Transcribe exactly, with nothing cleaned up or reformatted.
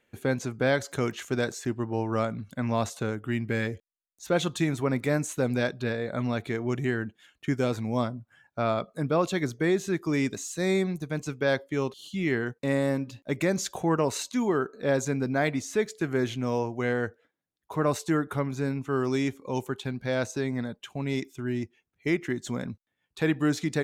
defensive backs coach for that Super Bowl run and lost to Green Bay. Special teams went against them that day, unlike it would here in two thousand one. Uh, and Belichick is basically the same defensive backfield here and against Cordell Stewart as in the ninety-six divisional, where Cordell Stewart comes in for relief, zero for ten passing, and a twenty-eight three Patriots win. Teddy Bruschi